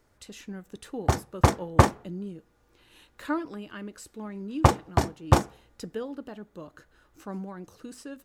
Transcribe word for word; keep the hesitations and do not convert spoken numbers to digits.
practitioner of the tools, both old and new. Currently, I'm exploring new technologies to build a better book for a more inclusive